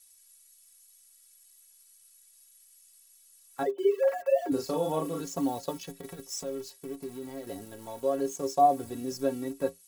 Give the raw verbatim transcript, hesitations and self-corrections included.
أكيد، بس هو برضه لسه ما وصلش فكرة السايبر سيكيورتي دي نهائي، لأن الموضوع لسه صعب بالنسبة إن أنت